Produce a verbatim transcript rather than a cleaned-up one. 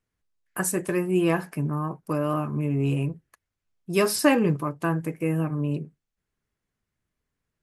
Hace tres días que no puedo dormir bien. Yo sé lo importante que es dormir.